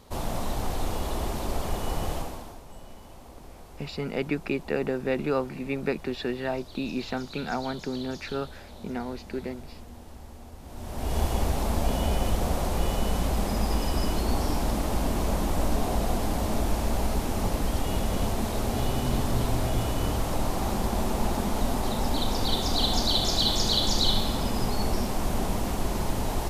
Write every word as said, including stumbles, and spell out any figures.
As an educator, the value of giving back to society is something I want to nurture in our students.